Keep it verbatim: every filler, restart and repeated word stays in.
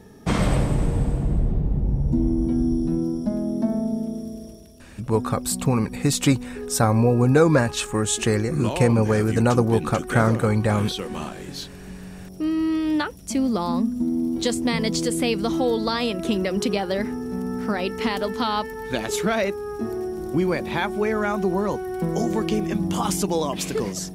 World Cup's tournament history, Samoa were no match for Australia, who came away with another World Cup crown going down. Mm, not too long. Just managed to save the whole Lion Kingdom together. Right, Paddle Pop? That's right. We went halfway around the world, overcame impossible obstacles.